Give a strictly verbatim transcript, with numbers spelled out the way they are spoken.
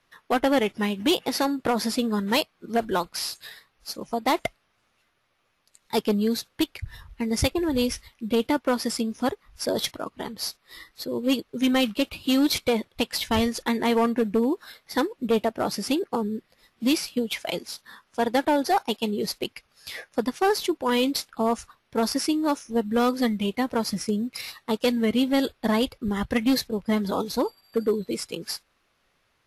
whatever it might be, some processing on my weblogs. So for that I can use Pick, and the second one is data processing for search programs. So we, we might get huge te text files, and I want to do some data processing on these huge files. For that also I can use Pick. For the first two points of processing of weblogs and data processing, I can very well write MapReduce programs also to do these things.